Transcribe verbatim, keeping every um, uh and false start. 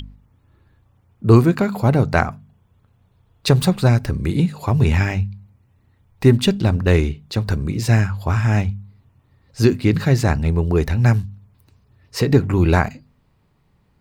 Đối với các khóa đào tạo chăm sóc da thẩm mỹ khóa mười hai, tiêm chất làm đầy trong thẩm mỹ da khóa hai, dự kiến khai giảng ngày mười tháng năm, sẽ được lùi lại